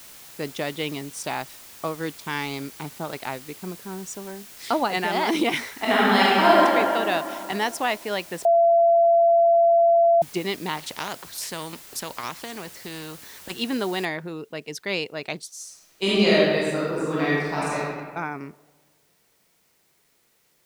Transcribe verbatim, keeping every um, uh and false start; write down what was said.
the judging and stuff, over time, I felt like I've become a connoisseur. Oh, I and bet. I'm like, yeah. And I'm like, oh, that's a great photo. And that's why I feel like this didn't match up so so often with who, like even the winner who like is great. Like I just India is the, was the winner of the classic. Um,